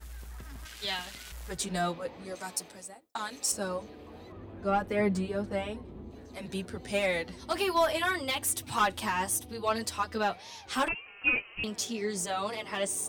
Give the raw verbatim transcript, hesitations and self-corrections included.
Yeah. But you know what you're about to present on, so go out there, do your thing, and be prepared. Okay, well, in our next podcast, we want to talk about how to get into your zone and how to